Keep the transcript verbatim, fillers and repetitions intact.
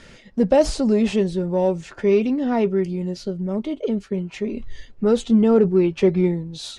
The best solutions involved creating hybrid units of mounted infantry, most notably dragoons.